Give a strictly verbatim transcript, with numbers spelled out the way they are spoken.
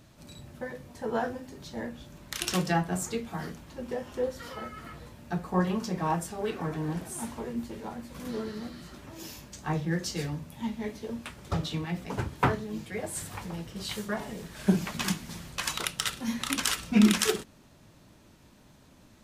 For to love and to cherish. Till death us do part. Till death do us part. According to God's holy ordinance. According to God's holy ordinance. I hear too. I hear too. Pledge you my faith. Andreas, in case you're ready.